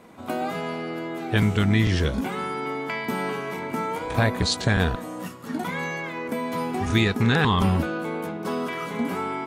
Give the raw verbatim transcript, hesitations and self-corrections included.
Indonesia, Pakistan, Vietnam,